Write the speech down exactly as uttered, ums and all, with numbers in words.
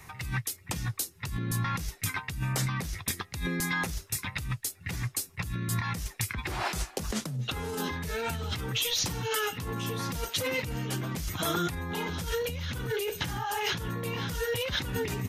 Won't you stop, won't you stop till you get enough? Honey, honey, honey pie, honey, honey, honey